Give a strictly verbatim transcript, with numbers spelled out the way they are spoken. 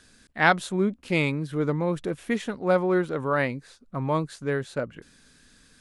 Absolute kings were the most efficient levelers of ranks amongst their subjects.